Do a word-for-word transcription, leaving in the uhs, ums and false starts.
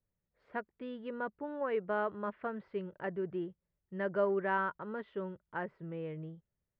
ꯁꯛꯇꯤꯒꯤ ꯃꯄꯨꯡ ꯑꯣꯏꯕ ꯃꯐꯝꯁꯤꯡ ꯑꯗꯨꯗꯤ ꯅꯥꯒꯧꯔ ꯑꯃꯁꯨꯡ ꯑꯖꯃꯦꯔꯅꯤ꯫